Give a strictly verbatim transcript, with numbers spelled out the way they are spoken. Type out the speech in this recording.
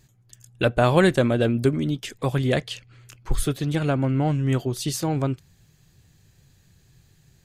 La parole est à Madame Dominique Orliac, pour soutenir l'amendement numéro six cent vingt.